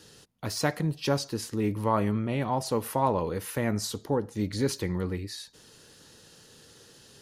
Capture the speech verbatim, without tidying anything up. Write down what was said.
A second Justice League volume may also follow if fans support the existing release.